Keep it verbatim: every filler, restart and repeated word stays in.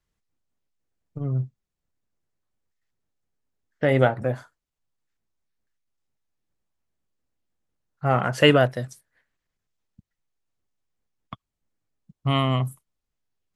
हम्म। सही बात है। हाँ सही बात है। हम्म।